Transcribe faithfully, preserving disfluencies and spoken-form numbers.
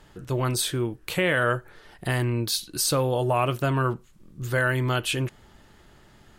the ones who care. And so a lot of them are very much in